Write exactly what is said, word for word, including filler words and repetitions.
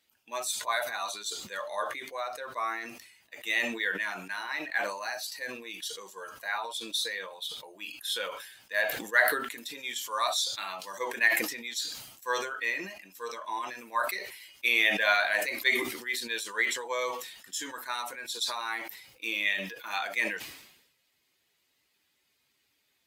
months supply of houses. There are people out there buying. Again, we are now nine out of the last ten weeks, over a thousand sales a week. So that record continues for us. Uh, we're hoping that continues further in and further on in the market. And uh, I think the big reason is the rates are low, consumer confidence is high, and uh, again, there's